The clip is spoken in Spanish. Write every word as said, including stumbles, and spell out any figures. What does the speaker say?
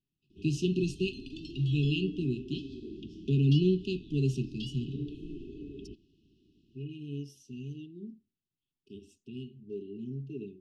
que siempre esté delante de ti, pero nunca puedes alcanzarlo. ¿Qué es el que esté delante de